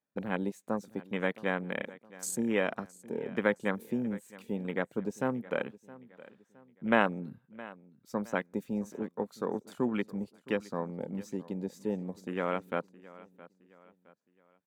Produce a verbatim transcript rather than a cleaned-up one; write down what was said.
den här listan så fick ni verkligen se att det verkligen finns kvinnliga producenter. Men som sagt, det finns också otroligt mycket som musikindustrin måste göra för att